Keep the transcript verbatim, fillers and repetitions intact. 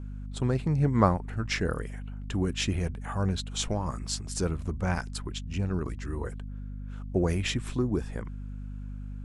so making him mount her chariot, to which she had harnessed swans instead of the bats which generally drew it. Away she flew with him.